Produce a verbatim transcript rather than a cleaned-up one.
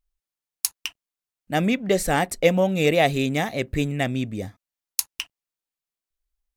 Namib Desert ema ong'ere ahinya e piny Namibia.